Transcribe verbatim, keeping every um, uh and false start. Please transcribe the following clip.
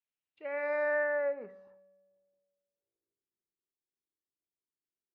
Chase!